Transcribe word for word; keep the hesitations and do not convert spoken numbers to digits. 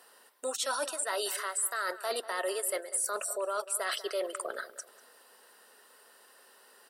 مورچه ها که ضعیف هستند ولی برای زمستان خوراک ذخیره می کنند.